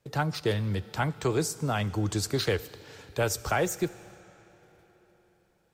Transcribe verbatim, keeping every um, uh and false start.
Tankstellen mit Tanktouristen ein gutes Geschäft. Das Preisge